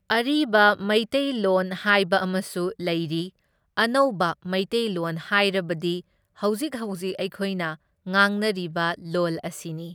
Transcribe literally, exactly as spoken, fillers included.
ꯑꯔꯤꯕ ꯃꯩꯇꯩꯂꯣꯟ ꯍꯥꯏꯕ ꯑꯃꯁꯨ ꯂꯩꯔꯤ, ꯑꯅꯧꯕ ꯃꯩꯇꯩꯂꯣꯟ ꯍꯥꯏꯔꯕꯗꯤ ꯍꯧꯖꯤꯛ ꯍꯧꯖꯤꯛ ꯑꯩꯈꯣꯏꯅ ꯉꯥꯡꯅꯔꯤꯕ ꯂꯣꯜ ꯑꯁꯤꯅꯤ꯫